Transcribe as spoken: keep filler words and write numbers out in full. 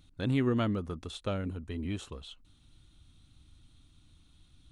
Then he remembered that the stone had been useless.